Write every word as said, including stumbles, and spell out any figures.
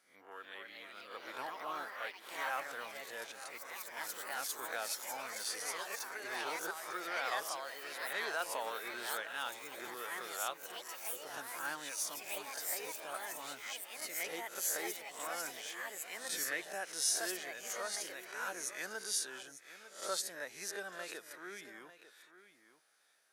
or maybe even, but we don't want to like get out there on the edge and take the corners, and that's where God's calling us to get a little bit further out. Maybe that's all it is right now. You need to get a little bit further out there. But then finally at some point to take that plunge, to take the faith plunge, to make that decision, and trusting that God is in the decision, trusting that He's going to make it through you,